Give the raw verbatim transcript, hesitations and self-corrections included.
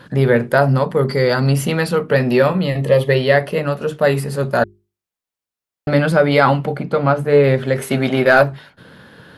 libertad, ¿no? Porque a mí sí me sorprendió mientras veía que en otros países o tal, al menos había un poquito más de flexibilidad